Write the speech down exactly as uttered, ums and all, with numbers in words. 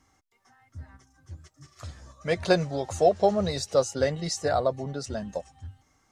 Mecklenburg-Vorpommern ist das ländlichste aller Bundesländer.